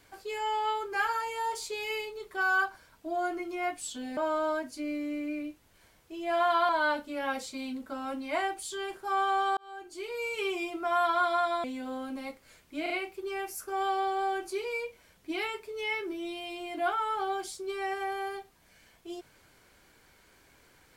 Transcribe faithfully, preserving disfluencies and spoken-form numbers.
na Jasieńka on nie przychodzi. Jak Jasieńko nie przychodzi, majonek pięknie wschodzi, pięknie mi rośnie.